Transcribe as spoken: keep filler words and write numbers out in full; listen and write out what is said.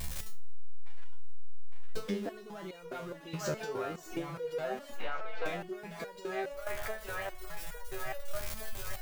बार यहाँ पे आप लोग देख सकते हो गाइस, यहाँ पे जो है यहाँ पे जो है